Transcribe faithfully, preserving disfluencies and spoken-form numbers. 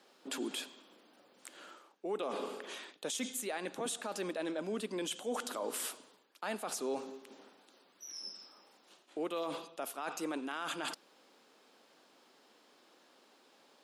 tut. Oder da schickt sie eine Postkarte mit einem ermutigenden Spruch drauf. Einfach so. Oder da fragt jemand nach, nach